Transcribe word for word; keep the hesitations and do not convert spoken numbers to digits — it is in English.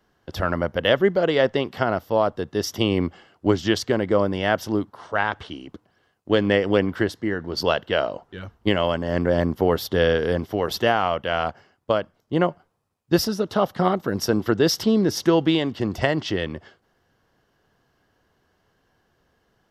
the tournament. But everybody, I think, kind of thought that this team was just going to go in the absolute crap heap when they when Chris Beard was let go. Yeah. You know, and and and forced uh, and forced out. Uh, but you know, this is a tough conference, and for this team to still be in contention.